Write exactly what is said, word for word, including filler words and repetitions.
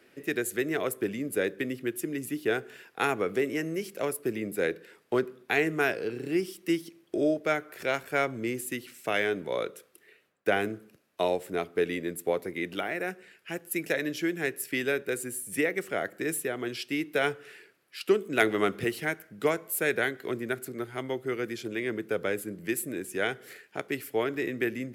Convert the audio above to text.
dass wenn ihr aus Berlin seid, bin ich mir ziemlich sicher, aber wenn ihr nicht aus Berlin seid und einmal richtig oberkrachermäßig feiern wollt, dann auf nach Berlin ins Watergate. Leider hat es den kleinen Schönheitsfehler, dass es sehr gefragt ist. Ja, man steht da stundenlang, wenn man Pech hat, Gott sei Dank, und die Nachtzug nach Hamburg-Hörer, die schon länger mit dabei sind, wissen es ja, habe ich Freunde in Berlin,